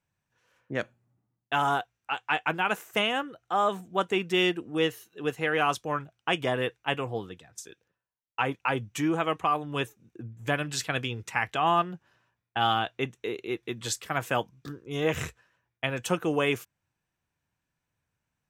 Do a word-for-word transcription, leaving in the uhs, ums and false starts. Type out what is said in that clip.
Yep. Uh, I, I'm not a fan of what they did with, with Harry Osborn. I get it. I don't hold it against it. I, I do have a problem with Venom just kind of being tacked on. Uh, it, it, it just kind of felt, ugh, and it took away